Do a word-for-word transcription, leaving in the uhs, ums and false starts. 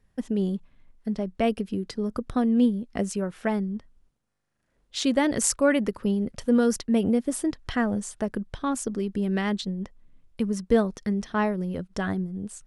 with me, and I beg of you to look upon me as your friend." She then escorted the queen to the most magnificent palace that could possibly be imagined. It was built entirely of diamonds.